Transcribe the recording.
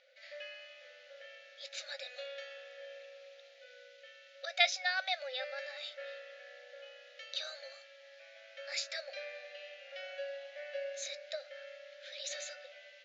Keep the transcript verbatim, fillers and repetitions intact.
いつまでも私の雨も止まない。今日も明日もずっと降り注ぐ。